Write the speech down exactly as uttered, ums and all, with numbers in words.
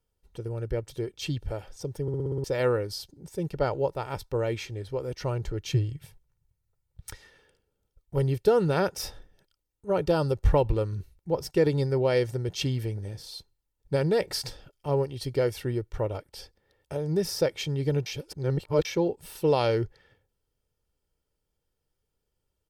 Do they want to be able to do it cheaper? Something with errors. Think about what that aspiration is, what they're trying to achieve. When you've done that, write down the problem. What's getting in the way of them achieving this? Now, next, I want you to go through your product. And in this section, you're going to make a short flow